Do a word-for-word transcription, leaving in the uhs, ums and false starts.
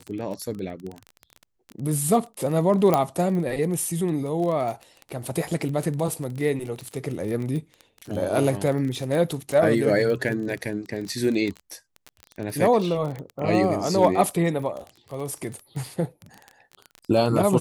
كلها اطفال بيلعبوها. بالظبط، انا برضو لعبتها من ايام السيزون اللي هو كان فاتح لك الباتل باس مجاني، لو تفتكر الايام دي. اه لا، قال لك اه اه تعمل ميشنات وبتاع ايوه ويجيلك ايوه كان باتل. كان كان سيزون تمانية، انا لا فاكر. والله، ايوه كان اه انا سيزون تمانية. وقفت هنا بقى خلاص كده. لا انا لا